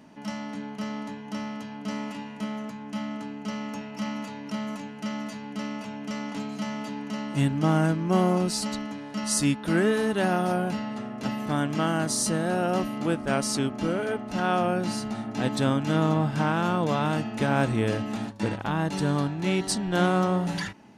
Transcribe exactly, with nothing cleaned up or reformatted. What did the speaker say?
In my most secret hour, I find myself without superpowers. I don't know how I got here, but I don't need to know.